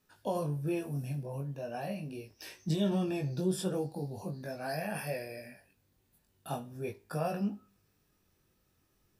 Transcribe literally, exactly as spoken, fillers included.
और वे उन्हें बहुत डराएंगे। जिन्होंने दूसरों को बहुत डराया है, अब वे कर्म